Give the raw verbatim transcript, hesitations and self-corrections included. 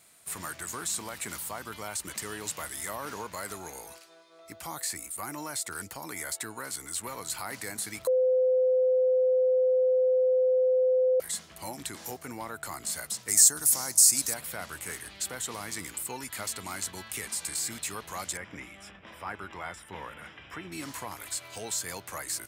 From our diverse selection of fiberglass materials by the yard or by the roll, epoxy, vinyl ester, and polyester resin, as well as high-density home to Open Water Concepts, a certified C-Deck fabricator specializing in fully customizable kits to suit your project needs. Fiberglass Florida. Premium products, wholesale prices.